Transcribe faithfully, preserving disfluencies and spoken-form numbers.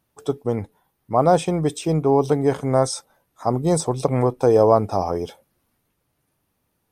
Хүүхдүүд минь манай шинэ бичгийн дуулангийнхнаас хамгийн сурлага муутай яваа нь та хоёр.